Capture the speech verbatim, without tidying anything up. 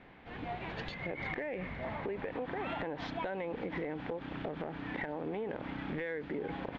That's gray, flea bitten gray, and a stunning example of a Palomino. Very beautiful.